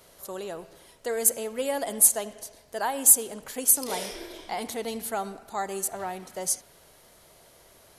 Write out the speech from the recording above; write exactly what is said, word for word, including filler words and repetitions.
portfolio, there is a real instinct that I see increasingly, uh, including from parties around this